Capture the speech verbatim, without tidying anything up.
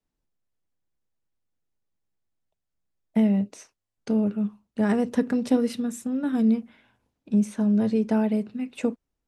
Evet, doğru. Ya evet, takım çalışmasında hani insanları idare etmek çok